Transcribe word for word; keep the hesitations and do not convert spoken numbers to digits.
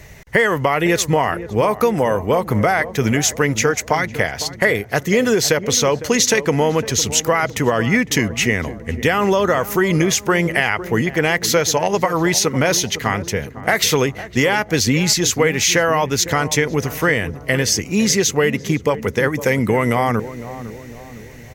Hey everybody, it's Mark. Welcome or welcome back to the New Spring Church Podcast. Hey, at the end of this episode, please take a moment to subscribe to our YouTube channel and download our free New Spring app where you can access all of our recent message content. Actually, the app is the easiest way to share all this content with a friend, and it's the easiest way to keep up with everything going on.